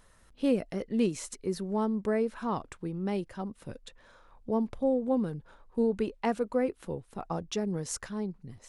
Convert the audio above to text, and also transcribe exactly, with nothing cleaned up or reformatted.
Here at least is one brave heart we may comfort, one poor woman who will be ever grateful for our generous kindness.